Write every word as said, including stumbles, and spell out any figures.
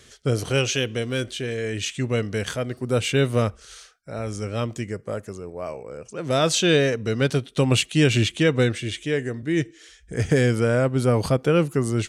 אני זוכר שבאמת שהשקיעו בהם ב-אחת נקודה שבע, אז הרמתי גפה כזה, וואו, איך זה, ואז שבאמת את אותו משקיע שהשקיע בהם, שהשקיע גם בי, זה היה בזה ארוחת ערב כזה,